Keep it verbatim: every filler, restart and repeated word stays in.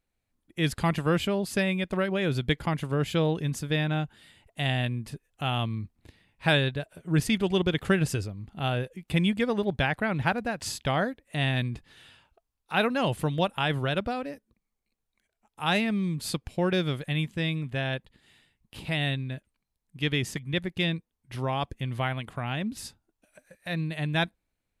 is controversial saying it the right way. It was a bit controversial in Savannah, and um, had received a little bit of criticism. Uh, can you give a little background? How did that start? And I don't know, from what I've read about it, I am supportive of anything that can give a significant drop in violent crimes. And, and that